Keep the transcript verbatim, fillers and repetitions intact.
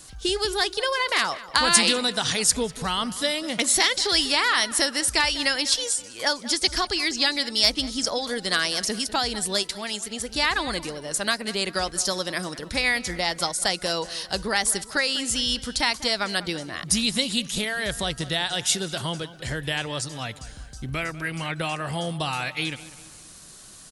he was like, you know what, I'm out. What's he doing, like the high school prom thing? Essentially, yeah. And so this guy, you know, and she's just a couple years younger than me. I think he's older than I am, so he's probably in his late twenties. And he's like, yeah, I don't want to deal with this. I'm not going to date a girl that's still living at home with her parents. Her dad's all psycho, aggressive, crazy, protective. I'm not doing that. Do you think he'd care if, like, the dad, like, she lived at home, but her dad wasn't like, you better bring my daughter home by eight o'clock?